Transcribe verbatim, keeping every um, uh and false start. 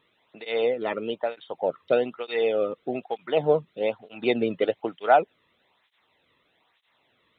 de la Ermita del Socorro. Está dentro de un complejo, es un bien de interés cultural.